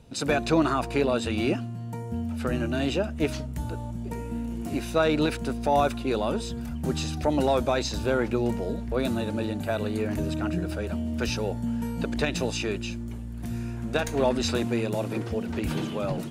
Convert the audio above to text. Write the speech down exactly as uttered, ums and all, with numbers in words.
It's about two and a half kilos a year for Indonesia. If, if they lift to five kilos, which is from a low base is very doable, we're going to need a million cattle a year into this country to feed them, for sure. The potential is huge. That will obviously be a lot of imported beef as well.